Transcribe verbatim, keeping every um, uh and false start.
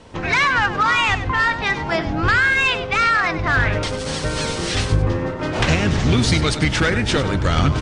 Never boy approach us with my Valentine. And Lucy must be traded, Charlie Brown.